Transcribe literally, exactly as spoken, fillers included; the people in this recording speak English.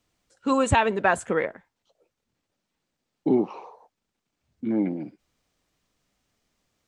Who is having the best career? Ooh. Mm.